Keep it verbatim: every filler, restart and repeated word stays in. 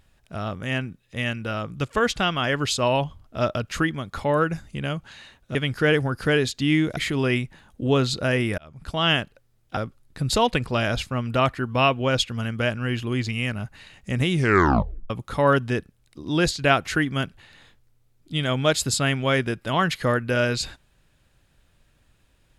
Um, and and uh, the first time I ever saw a, a treatment card, you know, giving credit where credit's due, actually was a uh, client a consulting class from Doctor Bob Westerman in Baton Rouge, Louisiana, and he had a card that listed out treatment, you know, much the same way that the Orange Card does.